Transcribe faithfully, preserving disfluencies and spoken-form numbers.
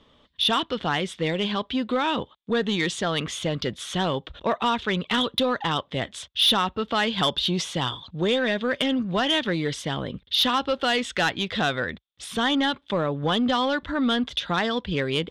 Shopify is there to help you grow. Whether you're selling scented soap or offering outdoor outfits, Shopify helps you sell. Wherever and whatever you're selling, Shopify's got you covered. Sign up for a one dollar per month trial period